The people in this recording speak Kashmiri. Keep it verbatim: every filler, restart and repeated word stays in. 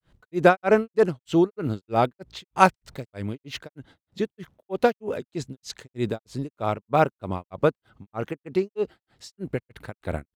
خٔریٖدارن ہٕنٛدٮ۪ن حصوٗلن ہٕنٛز لاگت چھِ اتھ پیمائش کران زِ تُہۍ کوتاہ چھِو أکِس نٔوِس خٔریٖدار سٕنٛدِ کارٕبار کماونہٕ باپتھ مارکیٹنگ پٮ۪ٹھ خرچ کران۔